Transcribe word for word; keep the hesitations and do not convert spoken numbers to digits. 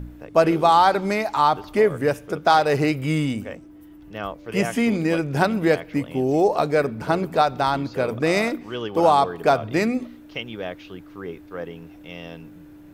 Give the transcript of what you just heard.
परिवार में आपके व्यस्तता रहेगी। किसी निर्धन व्यक्ति को अगर धन का दान कर दें तो आपका दिन